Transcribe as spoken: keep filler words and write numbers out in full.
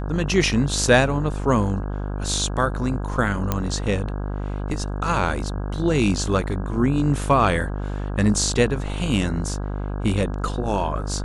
The magician sat on a throne, a sparkling crown on his head. His eyes blazed like a green fire, and instead of hands, he had claws.